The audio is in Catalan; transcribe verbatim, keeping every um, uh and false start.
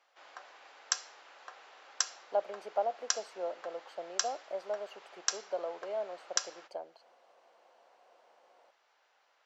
La principal aplicació de l'oxamida és la de substitut de la urea en els fertilitzants.